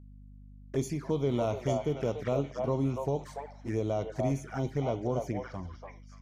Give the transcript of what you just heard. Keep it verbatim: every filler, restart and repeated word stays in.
Es hijo del agente teatral Robin Fox y de la actriz Angela Worthington.